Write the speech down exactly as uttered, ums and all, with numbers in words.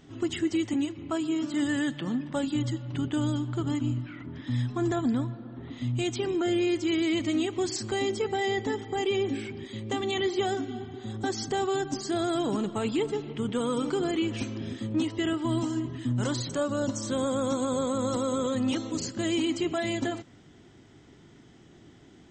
Почудит, не поедет, он поедет туда, говоришь. Он давно этим бредит, не пускайте поэта в Париж. Там нельзя оставаться, он поедет туда, говоришь. Не впервой расставаться, не пускайте поэта в